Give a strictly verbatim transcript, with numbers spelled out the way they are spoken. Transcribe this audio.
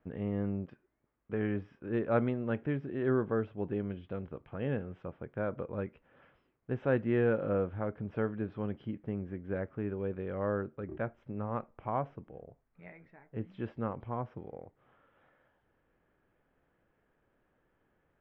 and there's, I mean, like, there's irreversible damage done to the planet and stuff like that, but, like, this idea of how conservatives want to keep things exactly the way they are, like, that's not possible. Yeah, exactly. It's just not possible.